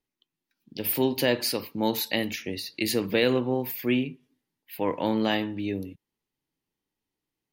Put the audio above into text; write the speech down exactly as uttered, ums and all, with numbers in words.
The full text of most entries is available free for online viewing.